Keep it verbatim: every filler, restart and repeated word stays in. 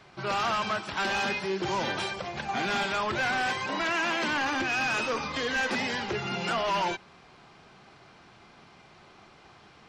قامت حياتكم انا الاولاد ما ذقت لذيذ النوم.